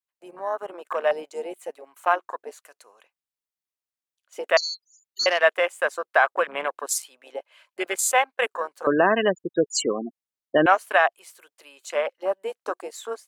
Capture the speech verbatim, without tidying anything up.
di muovermi con la leggerezza di un falco pescatore. Se tiene la testa sott'acqua il meno possibile, deve sempre controllare la situazione. La nostra istruttrice le ha detto che il suo